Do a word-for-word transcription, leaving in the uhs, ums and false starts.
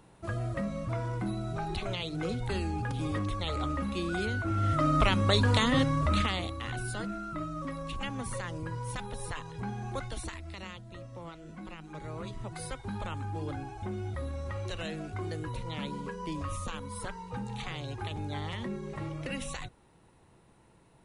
ថ្ងៃនេះគឺជាថ្ងៃអង្គារប្រាំបីកើតខែអាសត់ឆ្នាំម្សាញ់ស័ព្ទស័កពុទ្ធសករាជពីរពាន់ប្រាំរយហកសិបប្រាំបួនត្រូវនឹងថ្ងៃទីសាមសិបខែកញ្ញាគ្រិស្តសក